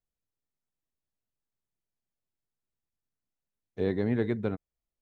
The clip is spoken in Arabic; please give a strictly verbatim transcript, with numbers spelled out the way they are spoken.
هي جميله جدا.